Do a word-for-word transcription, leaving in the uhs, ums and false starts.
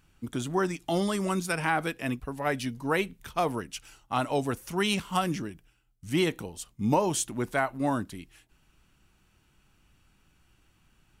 because we're the only ones that have it, and it provides you great coverage on over three hundred vehicles, most with that warranty.